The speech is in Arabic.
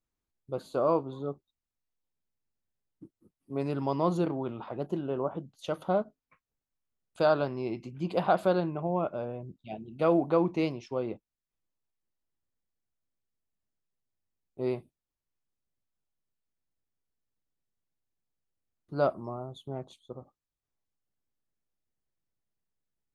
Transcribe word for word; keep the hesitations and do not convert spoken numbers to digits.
بس اه بالظبط. من المناظر والحاجات اللي الواحد شافها فعلا ي- تديك ايحاء فعلا ان هو آه، يعني جو جو تاني شويه. ايه؟ لا ما سمعتش بصراحه.